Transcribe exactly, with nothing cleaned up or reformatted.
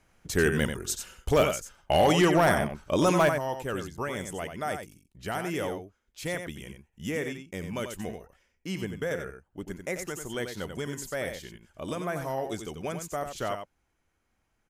members. Plus, all year round, Alumni Hall carries brands like Nike, Johnny O, Champion, Yeti, and much more. Even better, with an excellent selection of women's fashion, Alumni Hall is the one-stop shop